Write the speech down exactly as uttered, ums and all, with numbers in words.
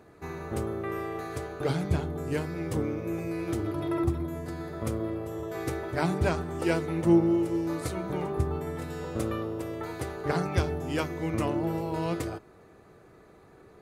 Karena yang sungguh, karena yang sungguh, karena yang kuno.